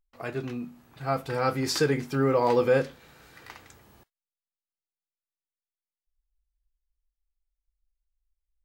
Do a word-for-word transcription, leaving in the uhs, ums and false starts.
I didn't have to have you sitting through it, all of it.